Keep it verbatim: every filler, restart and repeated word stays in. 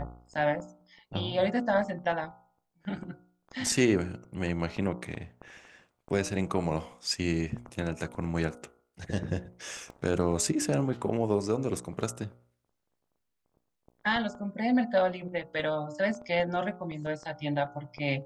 ¿sabes? Y ahorita estaba sentada. Sí, me imagino que puede ser incómodo si tiene el tacón muy alto. Pero sí, se ven muy cómodos. ¿De dónde los compraste? Ah, los compré en Mercado Libre, pero ¿sabes qué? No recomiendo esa tienda porque